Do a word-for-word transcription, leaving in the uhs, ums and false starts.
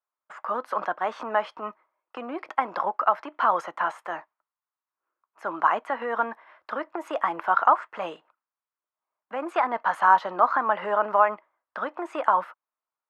kurz unterbrechen möchten, genügt ein Druck auf die Pause-Taste. Zum Weiterhören drücken Sie einfach auf Play. Wenn Sie eine Passage noch einmal hören wollen, drücken Sie auf